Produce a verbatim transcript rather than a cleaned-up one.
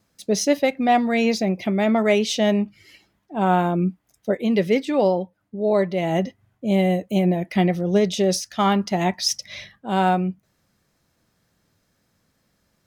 specific memories and commemoration um, for individual war dead in, in a kind of religious context. Um,